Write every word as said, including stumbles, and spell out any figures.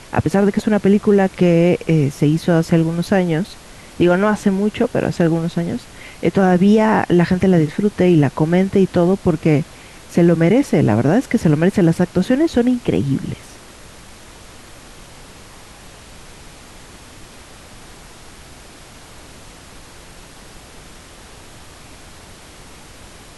A pesar de que es una película que eh, se hizo hace algunos años, digo no hace mucho, pero hace algunos años, eh, todavía la gente la disfrute y la comente y todo porque se lo merece, la verdad es que se lo merece, las actuaciones son increíbles.